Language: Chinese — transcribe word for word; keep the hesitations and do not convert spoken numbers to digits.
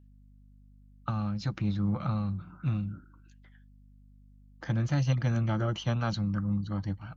嗯、就比如嗯嗯，可能在线跟人聊聊天那种的工作，对吧？